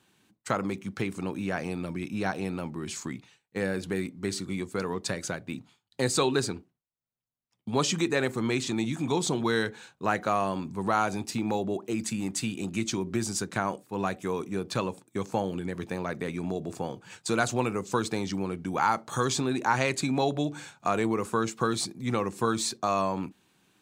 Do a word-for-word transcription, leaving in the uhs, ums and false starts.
try to make you pay for no E I N number. Your E I N number is free. It's basically your federal tax I D. And so, listen, once you get that information, then you can go somewhere like um, Verizon, T-Mobile, A T and T and get you a business account for like your your tele your phone and everything like that, your mobile phone. So that's one of the first things you want to do. I personally, I had T-Mobile. Uh, they were the first person, you know, the first um,